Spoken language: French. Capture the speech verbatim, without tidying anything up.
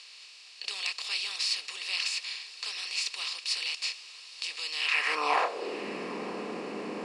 dont la croyance se bouleverse comme un espoir obsolète du bonheur à venir.